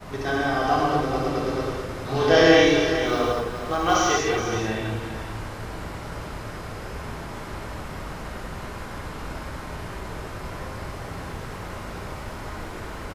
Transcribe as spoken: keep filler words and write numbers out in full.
Bir tane adam model lan nasıl yapıyorsun yani?